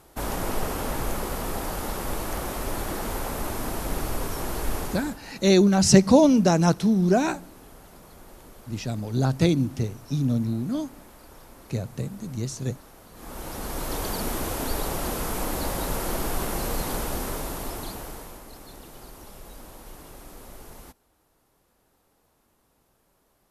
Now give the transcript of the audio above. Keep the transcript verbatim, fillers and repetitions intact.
È una seconda natura, diciamo latente in ognuno, che attende di essere